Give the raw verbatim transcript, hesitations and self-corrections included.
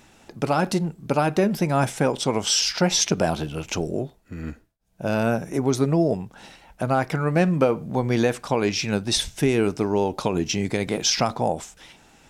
But I didn't. But I don't think I felt sort of stressed about it at all. Mm. Uh, it was the norm. And I can remember when we left college, you know, this fear of the Royal College, and you're going to get struck off.